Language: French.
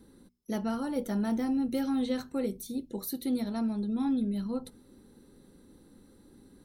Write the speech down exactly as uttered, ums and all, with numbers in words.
La parole est à Madame Bérengère Poletti, pour soutenir l'amendement numéro